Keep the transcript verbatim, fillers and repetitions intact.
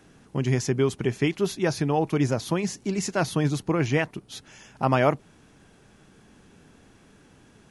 onde recebeu os prefeitos e assinou autorizações e licitações dos projetos. A maior